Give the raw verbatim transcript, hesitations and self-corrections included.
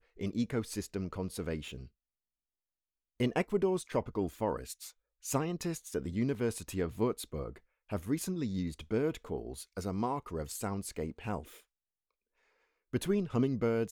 in ecosystem conservation. In Ecuador's tropical forests, scientists at the University of Würzburg have recently used bird calls as a marker of soundscape health. Between hummingbirds